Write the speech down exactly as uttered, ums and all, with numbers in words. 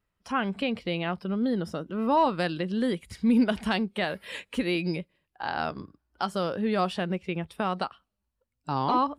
tanken kring autonomin och sånt, det var väldigt likt mina tankar kring um, alltså hur jag känner kring att föda. Ja. Ja,